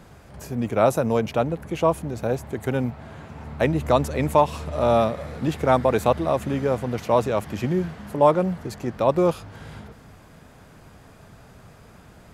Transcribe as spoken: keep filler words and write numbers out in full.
In Nigrasa einen neuen Standard geschaffen. Das heißt, wir können eigentlich ganz einfach äh, nicht krambare Sattelauflieger von der Straße auf die Schiene verlagern. Das geht dadurch,